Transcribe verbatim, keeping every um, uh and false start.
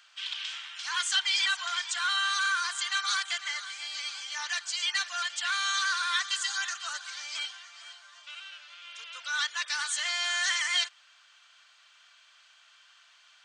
سمية بوجا سينما كنتي يا رجينا بوجا تزور قوتي تتوقع نكاسي